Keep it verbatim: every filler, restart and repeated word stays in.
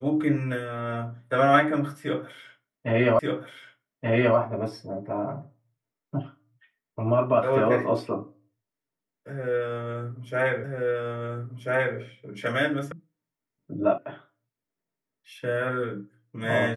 ممكن آه، طب أنا معايا كام اختيار؟ هي وا- اختيار. هي واحدة بس انت. هم أربع هو اختيارات تقريبا أصلا. آه مش عارف آه مش عارف شمال مثلا. لا. شرق. اه. ماشي.